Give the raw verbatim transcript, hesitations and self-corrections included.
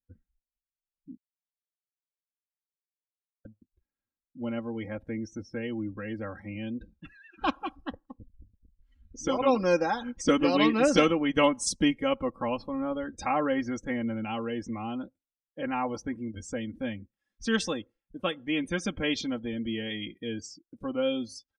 Whenever we have things to say, we raise our hand. So Y'all don't know that. So that, we, know so that. that we don't speak up across one another. Ty raised his hand and then I raised mine. And I was thinking the same thing. Seriously, it's like the anticipation of the N B A is for those